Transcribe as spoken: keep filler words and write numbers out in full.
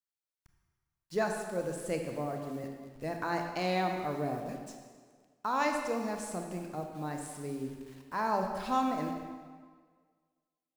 Just for the sake of argument that I am a rabbit, I still have something up my sleeve. I'll come and